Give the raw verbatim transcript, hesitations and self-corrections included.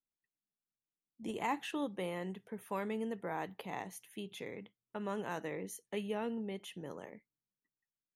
The actual band performing in the broadcast featured, among others, a young Mitch Miller.